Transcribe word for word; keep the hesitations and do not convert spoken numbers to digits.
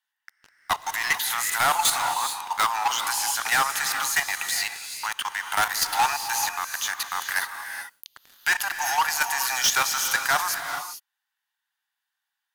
Ако ви липсва здраво слово, тогава може да се съмнявате в спасението си, което ви прави склонни да си въвлечете в грях. Петър говори за тези неща с такава